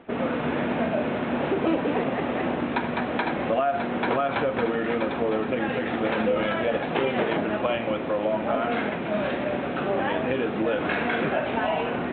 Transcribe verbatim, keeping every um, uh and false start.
The last, the last step that we were doing this for, they were taking pictures of him doing it. He had a spoon that he'd been playing with for a long time. And it hit his lip.